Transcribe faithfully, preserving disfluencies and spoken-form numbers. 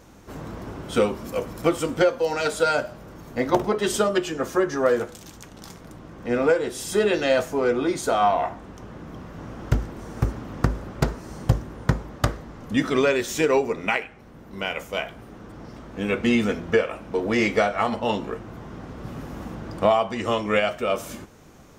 So uh, put some pepper on that side and go put this sandwich in the refrigerator and let it sit in there for at least an hour. You can let it sit overnight, matter of fact, and it'll be even better. But we ain't got, I'm hungry. I'll be hungry after I've